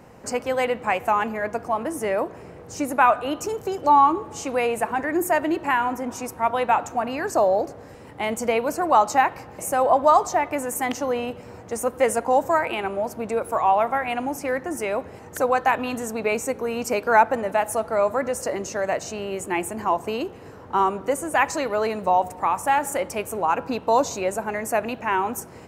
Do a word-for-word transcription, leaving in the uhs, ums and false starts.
Articulated python here at the Columbus Zoo. She's about eighteen feet long, she weighs one hundred seventy pounds, and she's probably about twenty years old. And today was her well check. So a well check is essentially just a physical for our animals. We do it for all of our animals here at the zoo. So what that means is we basically take her up and the vets look her over just to ensure that she's nice and healthy. Um, this is actually a really involved process. It takes a lot of people. She is one hundred seventy pounds.